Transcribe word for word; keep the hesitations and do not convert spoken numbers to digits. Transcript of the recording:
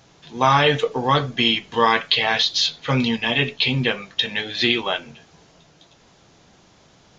Live rugby broadcasts from the United Kingdom to New Zealand.